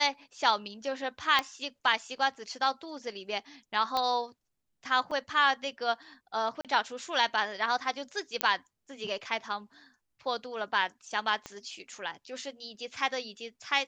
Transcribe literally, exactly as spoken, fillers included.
小明就是怕西把西瓜籽吃到肚子里面，然后他会怕那个呃会长出树来把，然后他就自己把自己给开膛破肚了，把想把籽取出来。就是你已经猜的已经猜